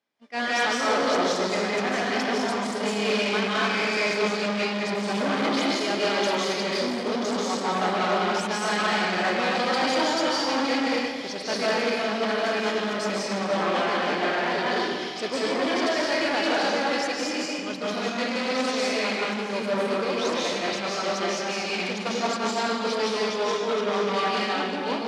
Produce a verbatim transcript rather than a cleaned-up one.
Encara saludos desde Bergara, que estamos de Manaque, que es lo que es un patrón, y a los productos, como a la manzana, y a la todas esas cosas que se está realizando una organización se cumplen esas expectativas, las veces sí, nuestros comentarios de antropólogos, de las cosas que estamos pasando, de los pueblos no había